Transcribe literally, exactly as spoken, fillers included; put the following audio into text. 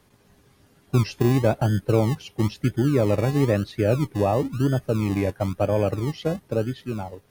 Construïda en troncs, constituïa la residència habitual d'una família camperola russa tradicional.